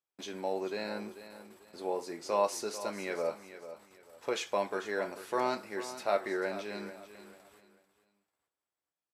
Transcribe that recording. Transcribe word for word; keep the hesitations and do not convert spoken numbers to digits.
engine molded in, as well as the exhaust system. You have a push bumper here on the front. Here's the top of your engine.